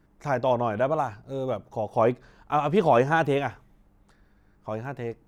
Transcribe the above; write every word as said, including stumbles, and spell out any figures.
ถ่ายต่อหน่อยได้ปะล่ะเออแบบขอขออีกเอาพี่ขออีกห้าเทคอะขออีกห้าเทค